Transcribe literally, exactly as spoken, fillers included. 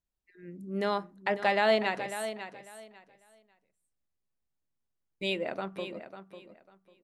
No, Alcalá de Henares. Ni idea tampoco.